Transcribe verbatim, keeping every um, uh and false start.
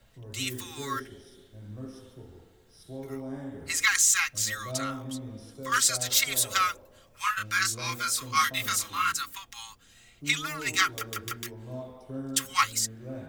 D Ford. These guys sacked zero times. Versus the Chiefs, who have one of the best offensive or defensive lines in football, he literally got p- p- p- twice.